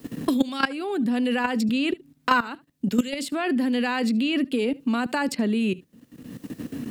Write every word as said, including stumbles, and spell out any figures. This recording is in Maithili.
हुमायूँ धनराजगीर आ धुरेश्वर धनराजगीर के माता छलीह।